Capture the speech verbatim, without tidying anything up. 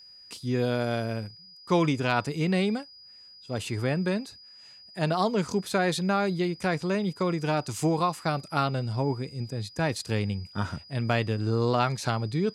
je koolhydraten innemen, zoals je gewend bent. En de andere groep zei ze, nou, je, je krijgt alleen je koolhydraten voorafgaand aan een hoge intensiteitstraining. Aha. En bij de langzame duur,